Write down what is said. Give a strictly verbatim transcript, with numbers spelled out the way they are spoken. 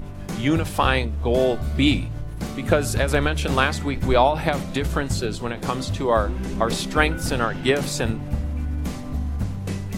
unifying goal be? Because as I mentioned last week, we all have differences when it comes to our, our strengths and our gifts, and